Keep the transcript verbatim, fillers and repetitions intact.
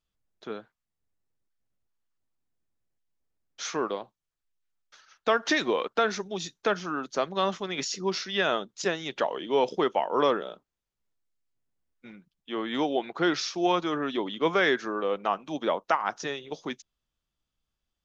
对，是的。但是这个，但是目前，但是咱们刚才说那个西河试验，建议找一个会玩儿的人。嗯，有一个我们可以说就是有一个位置的难度比较大，建议一个会